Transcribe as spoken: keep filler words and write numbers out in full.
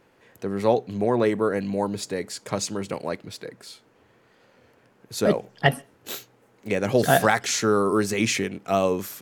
The result, more labor and more mistakes. Customers don't like mistakes. So, I, I, yeah, that whole I, fracturization of